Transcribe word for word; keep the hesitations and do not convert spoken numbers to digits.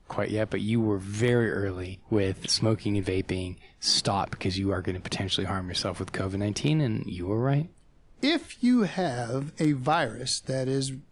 quite yet, but you were very early with smoking and vaping. Stop, because you are going to potentially harm yourself with COVID nineteen, and you were right. If you have a virus that is